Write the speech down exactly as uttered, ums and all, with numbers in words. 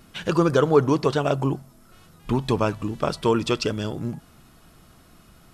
e go me garo mo do to cha ba glo do to ba glo pastor le church me